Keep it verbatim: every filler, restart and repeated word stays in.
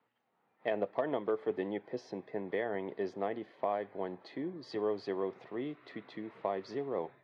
And the part number for the new piston pin bearing is nine five one two zero zero three two two five zero.